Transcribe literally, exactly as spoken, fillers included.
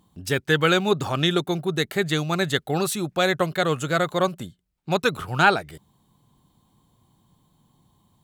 ଯେତେବେଳେ ମୁଁ ଧନୀ ଲୋକଙ୍କୁ ଦେଖେ ଯେଉଁମାନେ ଯେକୌଣସି ଉପାୟରେ ଟଙ୍କା ରୋଜଗାର କରନ୍ତି, ମୋତେ ଘୃଣା ଲାଗେ।